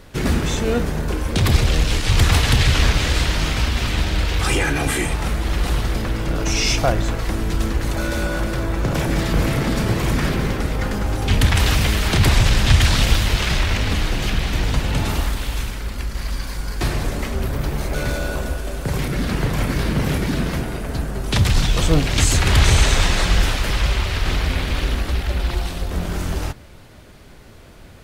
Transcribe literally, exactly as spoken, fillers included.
Monsieur? Rien non vu. Ah, Scheiße. Und